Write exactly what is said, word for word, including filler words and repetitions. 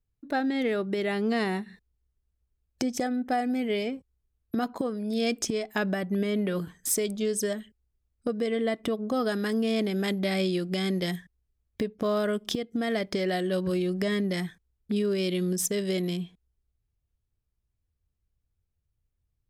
Pamere obedo ang'a? Tic pamere ma kom nyiŋe tye Abednego Sejuza, obedo latuk goga ma ngene mada i Uganda pi poro kit ma latelo lobo Uganda, Yoweri Museveni.